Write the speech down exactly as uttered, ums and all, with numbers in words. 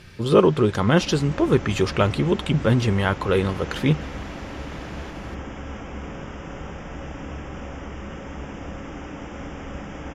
Wzoru trójka mężczyzn po wypiciu szklanki wódki będzie miała kolejną we krwi.